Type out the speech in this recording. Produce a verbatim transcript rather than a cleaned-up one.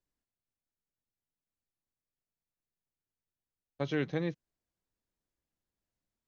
사실 테니스